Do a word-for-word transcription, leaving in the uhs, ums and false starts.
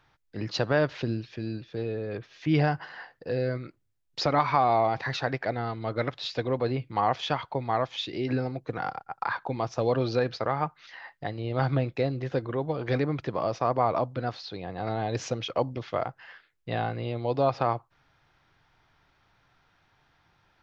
الشباب في ال... في ال... في فيها. أم، بصراحة ما اضحكش عليك، انا ما جربتش التجربة دي، ما اعرفش احكم، ما اعرفش ايه اللي انا ممكن أ- احكم اصوره ازاي بصراحة. يعني مهما كان دي تجربة غالبا بتبقى صعبة على الاب نفسه، يعني انا لسه مش اب، ف يعني الموضوع صعب.